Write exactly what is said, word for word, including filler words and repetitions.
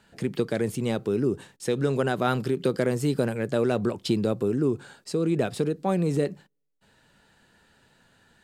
cryptocurrency ni apa dulu. Sebelum kau nak faham cryptocurrency, kau nak kena tahulah blockchain tu apa dulu. So read up. So the point is that